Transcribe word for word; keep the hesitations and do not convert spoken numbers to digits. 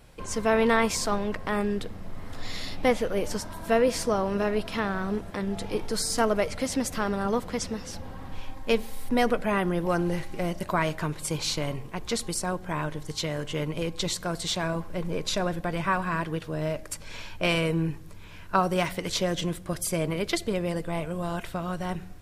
It's a very nice song, and basically it's just very slow and very calm, and it just celebrates Christmas time, and I love Christmas. If Millbrook Primary won the, uh, the choir competition, I'd just be so proud of the children. It'd just go to show, and it'd show everybody how hard we'd worked, um, all the effort the children have put in, and it'd just be a really great reward for them.